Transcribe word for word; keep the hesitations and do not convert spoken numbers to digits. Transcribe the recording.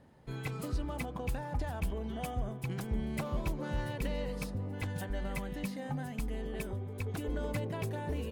Oh my days, I never want to share my girl. You know make I carry.